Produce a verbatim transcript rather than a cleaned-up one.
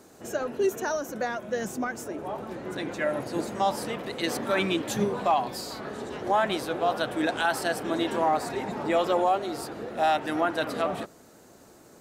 So please tell us about the Smart Sleep. Thank you. So Smart Sleep is going in two parts. One is the part that will assess, monitor our sleep. The other one is uh, the one that helps